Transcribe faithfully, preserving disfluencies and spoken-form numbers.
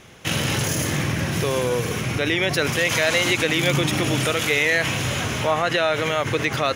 तो गली में चलते हैं। कह रहे हैं जी गली में कुछ कबूतर गए हैं, वहाँ जाकर मैं आपको दिखा